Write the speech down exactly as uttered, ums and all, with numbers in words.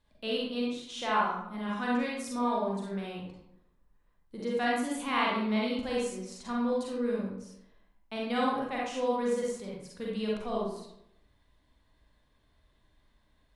eight-inch shell, and a hundred small ones remained. The defenses had in many places tumbled to ruins, and no effectual resistance could be opposed.